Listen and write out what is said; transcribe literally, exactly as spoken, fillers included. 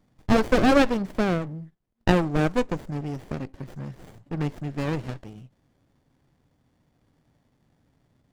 Uh, for all having fun, I love that this movie is set at Christmas. It makes me very happy.